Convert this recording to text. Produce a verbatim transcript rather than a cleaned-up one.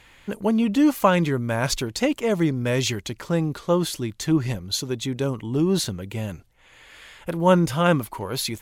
When you do find your master, take every measure to cling closely to him so that you don't lose him again. At one time, of course, you